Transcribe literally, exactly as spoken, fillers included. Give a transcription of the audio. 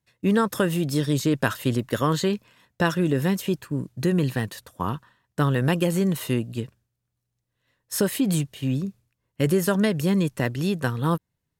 Une entrevue dirigée par Philippe Granger parut le vingt-huit août deux mille vingt-trois dans le magazine Fugue. Sophie Dupuis est désormais bien établie dans l'environnement.